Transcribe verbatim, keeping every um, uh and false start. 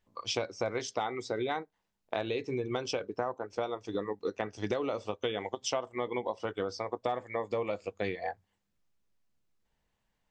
سرشت عنه سريعا، لقيت ان المنشأ بتاعه كان فعلا في جنوب، كان في دولة افريقية. ما كنتش اعرف ان هو جنوب افريقيا، بس انا كنت اعرف ان هو في دولة افريقية يعني.